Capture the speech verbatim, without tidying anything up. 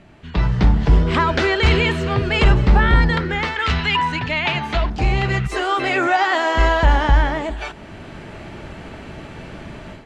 How really it is for me to find a man who thinks he can, so give it to me right.